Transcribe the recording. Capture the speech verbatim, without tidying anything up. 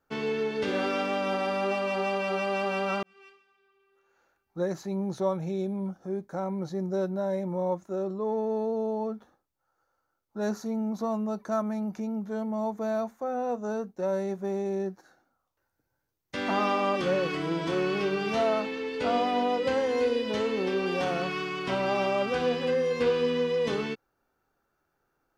Blessings on him who comes in the name of the Lord. Blessings on the coming kingdom of our father David. Alleluia, alleluia, alleluia.